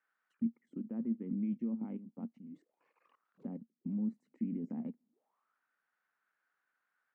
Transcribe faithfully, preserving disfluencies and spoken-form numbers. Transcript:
week. So that is a major high impact news that most traders are